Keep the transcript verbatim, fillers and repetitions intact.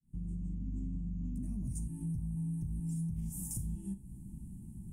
Now what?